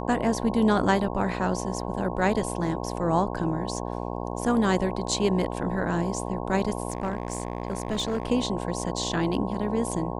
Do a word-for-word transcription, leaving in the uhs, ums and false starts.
But as we do not light up our houses with our brightest lamps for all comers, so neither did she emit from her eyes their brightest sparks till special occasion for such shining had arisen.